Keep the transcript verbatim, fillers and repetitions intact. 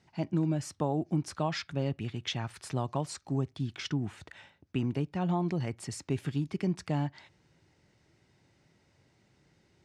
haben nur das Bau- und das Gastgewerbe ihre Geschäftslage als gut eingestuft. Beim Detailhandel hat es befriedigend gegeben.